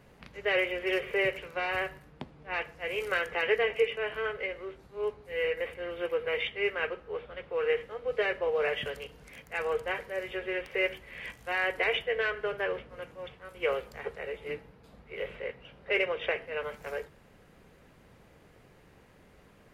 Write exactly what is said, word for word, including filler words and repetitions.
درجه زیر صفر و سردترین منطقه در کشور هم امروز صبح مثل روز گذشته مربوط به استان کردستان بود در بابارشانی دوازده درجه زیر صفر و دشت نمدان در استان فارس هم یازده درجه زیر صفر. خیلی متشکرم از توجه.